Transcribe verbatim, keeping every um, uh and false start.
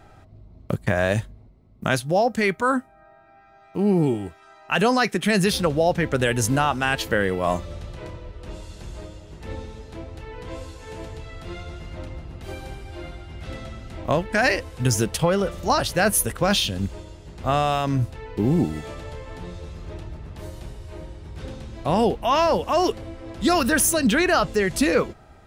Okay. Nice wallpaper. Ooh. I don't like the transition to wallpaper there. It does not match very well. Okay. Does the toilet flush? That's the question. Um. Ooh. Oh, oh, oh. Yo, there's Slendrina up there too.